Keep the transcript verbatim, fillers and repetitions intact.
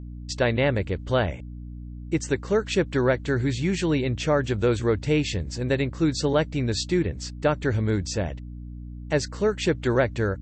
dynamic at play. It's the clerkship director who's usually in charge of those rotations, and that includes selecting the students, Doctor Hamoud said. As clerkship director,